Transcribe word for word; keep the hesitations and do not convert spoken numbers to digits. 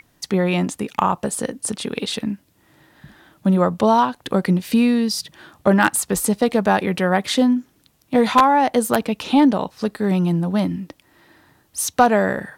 experience the opposite situation. When you are blocked or confused or not specific about your direction, your hara is like a candle flickering in the wind. Sputter,